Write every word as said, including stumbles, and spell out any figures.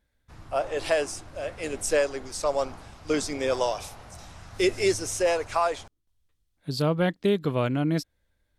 Uh, it has uh, ended sadly with someone losing their life. It is a sad occasion. Reserve bank ਦੇ governor ਨੇ